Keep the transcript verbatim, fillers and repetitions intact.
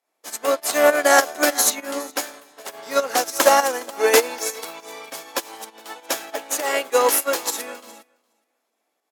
This will turn, I presume. You'll have style and grace, a tango for two.